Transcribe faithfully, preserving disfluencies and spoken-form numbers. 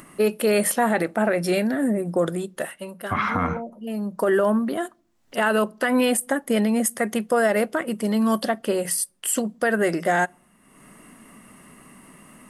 eh, que es las arepas rellenas, eh, gorditas. En Ajá. cambio, en Colombia adoptan esta, tienen este tipo de arepa y tienen otra que es súper delgada.